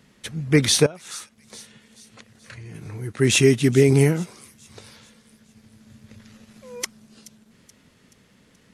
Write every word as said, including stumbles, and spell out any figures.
big stuff, and we appreciate you being here.